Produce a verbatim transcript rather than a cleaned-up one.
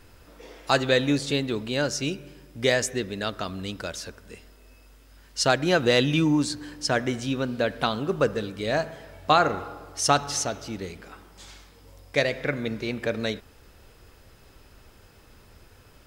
अज values change हो गई, असी गैस के बिना काम नहीं कर सकते। साडियां वैल्यूज़, साडे जीवन का ढंग बदल गया, पर सच सच ही रहेगा। करैक्टर मेनटेन करना ही